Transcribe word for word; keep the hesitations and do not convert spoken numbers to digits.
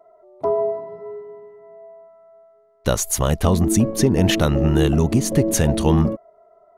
Das zweitausendsiebzehn entstandene Logistikzentrum